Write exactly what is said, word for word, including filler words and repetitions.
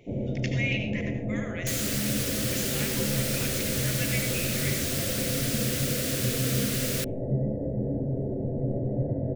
claim that Burris was responsible for causing permanent injuries.